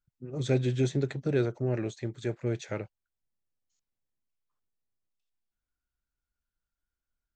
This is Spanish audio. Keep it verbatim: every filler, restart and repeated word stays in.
O sea, yo, yo siento que podrías acomodar los tiempos y aprovechar.